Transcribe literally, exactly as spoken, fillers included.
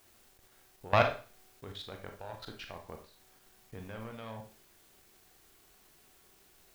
Life looks like a box of chocolates. You never know